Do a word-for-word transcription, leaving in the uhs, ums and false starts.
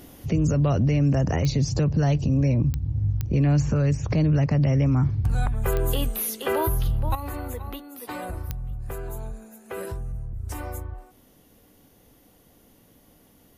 things about them that I should stop liking them. You know, so it's kind of like a dilemma. It's Bookie on the beat.